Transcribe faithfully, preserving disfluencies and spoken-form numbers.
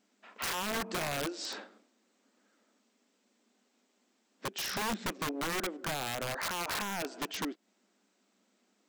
How does the truth of the Word of God, or how has the truth